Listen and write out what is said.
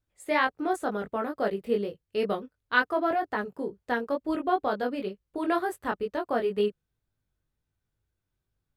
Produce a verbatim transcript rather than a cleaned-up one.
ସେ ଆତ୍ମସମର୍ପଣ କରିଥିଲେ ଏବଂ ଆକବର ତାଙ୍କୁ ତାଙ୍କ ପୂର୍ବ ପଦବୀରେ ପୁନଃସ୍ଥାପିତ କରିଦେଇ